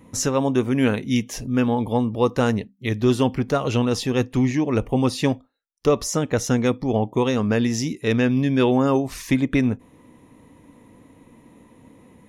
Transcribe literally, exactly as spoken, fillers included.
C'est vraiment devenu un hit, même en Grande-Bretagne, et deux ans plus tard, j'en assurais toujours la promotion. Top cinq à Singapour, en Corée, en Malaisie, et même numéro un aux Philippines.